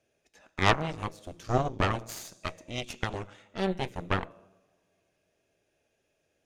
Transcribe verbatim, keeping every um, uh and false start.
Army has to throw birds at each other and give a bird